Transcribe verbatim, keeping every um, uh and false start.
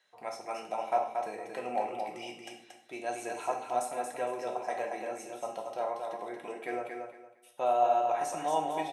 مثلا لو حد جاله مولود جديد بينزل حد مثلا اتجوز ولا حاجة بينزل، فانت بتعرف تبارك له كده. فبحس ان هو مفيد